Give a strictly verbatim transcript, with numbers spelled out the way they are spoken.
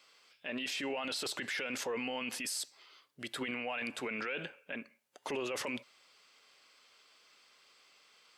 And if you want a subscription for a month, it's between one and two hundred, and closer from